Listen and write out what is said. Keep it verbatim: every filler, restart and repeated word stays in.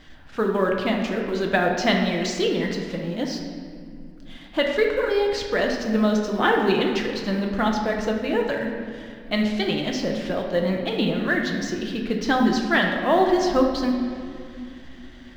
for Lord Cantrip was about ten years senior to Phineas, had frequently expressed the most lively interest in the prospects of the other, and Phineas had felt that in any emergency he could tell his friend all his hopes and